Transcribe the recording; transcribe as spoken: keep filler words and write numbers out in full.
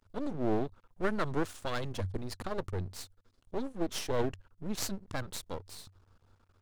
On the wall were a number of fine Japanese colour prints, all of which showed recent damp spots.